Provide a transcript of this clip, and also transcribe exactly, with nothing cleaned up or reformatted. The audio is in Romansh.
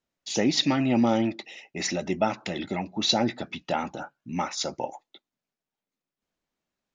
Seismaniamaing es la debatta i'l grondcussagl capitada massa bod.